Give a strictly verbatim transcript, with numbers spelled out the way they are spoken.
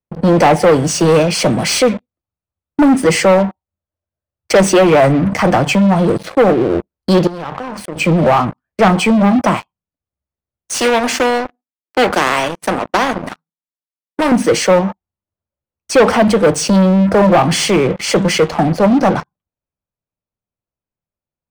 应该做一些什么事？孟子说，这些人看到君王有错误，一定要告诉君王，让君王改。齐王说，不改怎么办呢？孟子说，就看这个卿跟王室是不是同宗的了。